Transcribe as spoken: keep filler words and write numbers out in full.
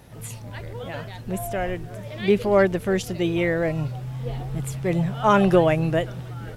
Yeah, we started before the first of the year, and it's been ongoing, but